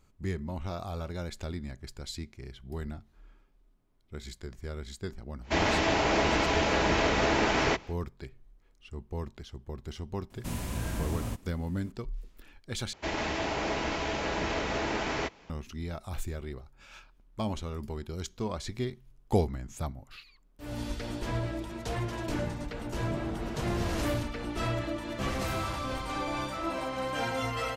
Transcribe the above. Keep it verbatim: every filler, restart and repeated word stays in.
Bien, vamos a alargar esta línea, que esta sí que es buena. Resistencia, resistencia. Bueno, soporte, soporte, soporte, soporte. Pues bueno, de momento es así. Nos guía hacia arriba. Vamos a ver un poquito de esto, así que comenzamos.